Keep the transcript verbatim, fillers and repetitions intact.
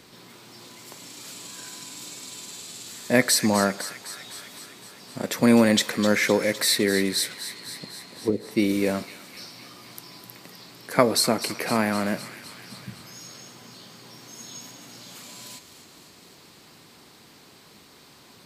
Exmark, a twenty-one inch commercial X series with the uh, Kawasaki Kai on it.